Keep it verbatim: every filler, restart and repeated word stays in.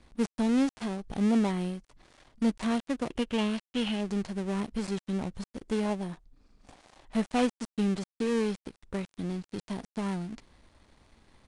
With Sonia's help and the maid's, Natasha got the glass she held into the right position opposite the other. Her face assumed a serious expression and she sat silent.